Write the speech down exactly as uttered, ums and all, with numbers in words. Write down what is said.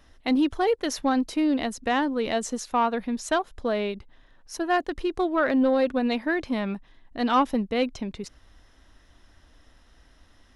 And he played this one tune as badly as his father himself played, so that the people were annoyed when they heard him, and often begged him to